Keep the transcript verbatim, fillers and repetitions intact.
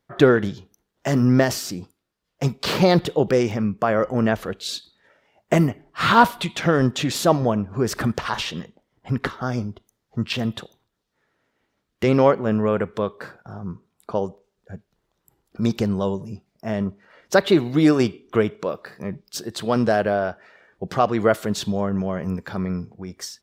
dirty and messy and can't obey him by our own efforts and have to turn to someone who is compassionate and kind and gentle. Dane Ortlund wrote a book um, called uh, Meek and Lowly, and it's actually a really great book. It's, it's one that uh, we'll probably reference more and more in the coming weeks.